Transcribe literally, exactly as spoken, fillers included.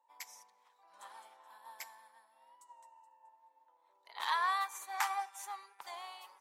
my heart. Then I said something